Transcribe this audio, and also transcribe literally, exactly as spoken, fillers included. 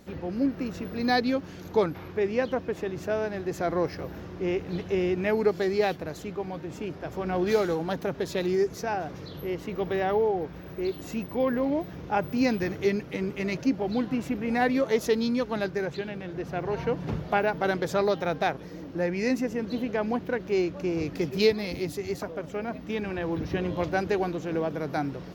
Equipo multidisciplinario con pediatra especializada en el desarrollo, eh, eh, neuropediatra, psicomotricista, fonoaudiólogo, maestra especializada, eh, psicopedagogo, eh, psicólogo, atienden en, en, en equipo multidisciplinario ese niño con la alteración en el desarrollo para, para empezarlo a tratar. La evidencia científica muestra que, que, que tiene ese, esas personas tienen una evolución importante cuando se lo va tratando.